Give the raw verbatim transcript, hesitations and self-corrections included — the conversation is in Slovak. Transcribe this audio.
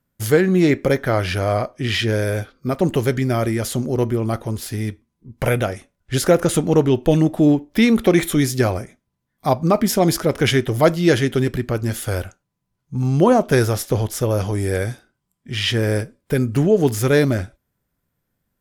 Veľmi jej prekáža, že na tomto webinári ja som urobil na konci predaj. Že skrátka som urobil ponuku tým, ktorí chcú ísť ďalej. A napísala mi skrátka, že jej to vadí a že jej to neprípadne fér. Moja téza z toho celého je, že ten dôvod zrejme